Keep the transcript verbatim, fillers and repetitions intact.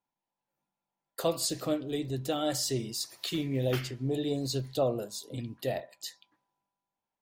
Consequently, the diocese accumulated millions of dollars in debt.